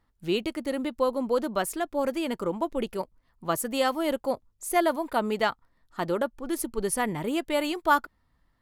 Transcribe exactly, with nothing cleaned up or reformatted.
வீட்டுக்கு திரும்பி போகும்போது பஸ்ல போறது எனக்கு ரொம்ப பிடிக்கும். வசதியாவும் இருக்கும், செலவும் கம்மி தான். அதோட புதுசு புதுசா நிறைய பேரையும் பாக்க